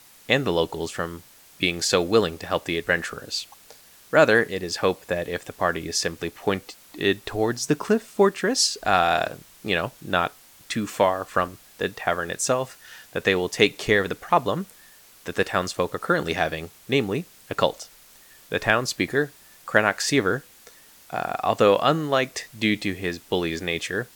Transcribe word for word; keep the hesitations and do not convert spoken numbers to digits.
and the locals from being so willing to help the adventurers. Rather, it is hoped that if the party is simply pointed towards the cliff fortress, uh, you know, not too far from the tavern itself, that they will take care of the problem that the townsfolk are currently having, namely, a cult. The town speaker, Cranach Seaver, uh, although unliked due to his bully's nature,